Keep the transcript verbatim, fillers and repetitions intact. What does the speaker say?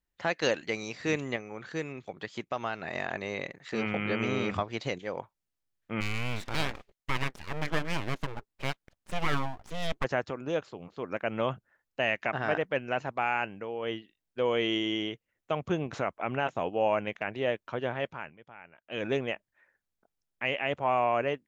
ถ้าเกิดอย่างนี้ขึ้นอย่างนู้นขึ้นผมจะคิดประมาณไหนอ่ะอันนี้คือือผมจะมีความมคิดเห็นอยู่อืมใช่แต่ในผมมีความเห็นว่าสมมติพรรคที่เราที่ประชาชนเลือกสูงสุดแล้วกันเนอะแต่กลับอ่ะฮะไม่ได้เป็นรัฐบาลโดยโดยต้องพึ่งสำหรับอำนาจสวในการที่จะเขาจะให้ผ่านไม่ผ่านอ่ะเออเรื่องเนี้ยไอไอพอได้